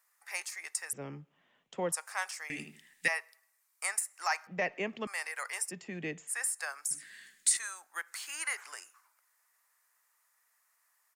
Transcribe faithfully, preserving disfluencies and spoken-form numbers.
patriotism towards a country that in, like that implemented or instituted systems to repeatedly